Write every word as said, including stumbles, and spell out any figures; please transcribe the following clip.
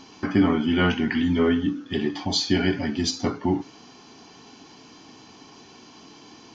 Arrêtée dans le village de Glinoye, elle est transférée à Gestapo.